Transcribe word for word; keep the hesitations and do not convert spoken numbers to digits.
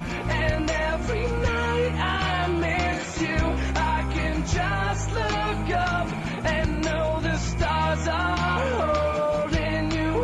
And every night I miss you. I can just look up and know the stars are